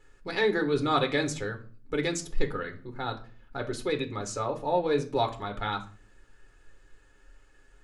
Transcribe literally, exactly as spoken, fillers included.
My anger was not against her, but against Pickering, who had, I persuaded myself, always blocked my path.